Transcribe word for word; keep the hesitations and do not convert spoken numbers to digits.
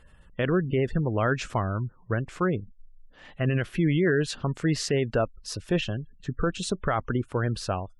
Edward gave him a large farm, rent-free, and in a few years Humphrey saved up sufficient to purchase a property for himself